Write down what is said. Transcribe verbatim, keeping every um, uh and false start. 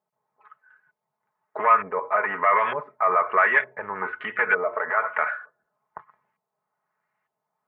Cuando arribábamos a la playa en un esquife de la fragata.